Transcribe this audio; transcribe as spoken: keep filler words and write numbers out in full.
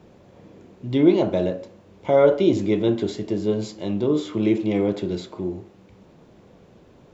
during a ballot priority is given to citizens and those who live nearer to the school